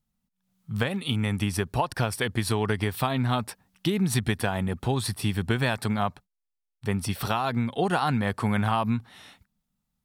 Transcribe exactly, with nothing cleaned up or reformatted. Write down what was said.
Wenn Ihnen diese Podcast-Episode gefallen hat, geben Sie bitte eine positive Bewertung ab. Wenn Sie Fragen oder Anmerkungen haben,